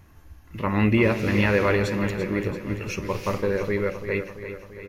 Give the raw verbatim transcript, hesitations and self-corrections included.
Ramón Díaz venía de varios años de olvido, incluso por parte de River Plate.